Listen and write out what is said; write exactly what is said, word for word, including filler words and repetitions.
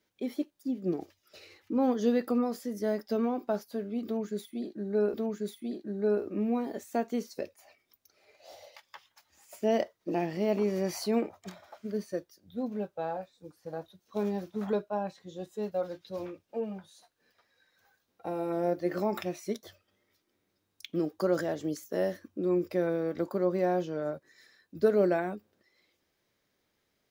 Effectivement. Bon, je vais commencer directement par celui dont je suis le, dont je suis le moins satisfaite. C'est la réalisation de cette double page. Donc c'est la toute première double page que je fais dans le tome onze euh, des grands classiques. Donc coloriage mystère. Donc euh, le coloriage euh, de l'Olympe.